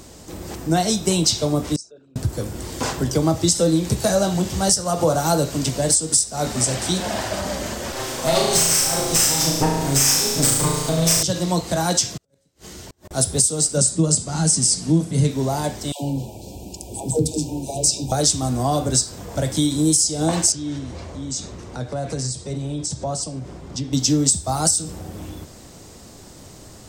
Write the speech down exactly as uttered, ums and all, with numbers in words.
não é idêntica a uma pista olímpica, porque uma pista olímpica ela é muito mais elaborada, com diversos obstáculos. Aqui é necessário que seja um pouco mais simples, para que também seja democrático. As pessoas das duas bases, Goofy e regular, tenham várias manobras, para que iniciantes e, e atletas experientes possam dividir o espaço.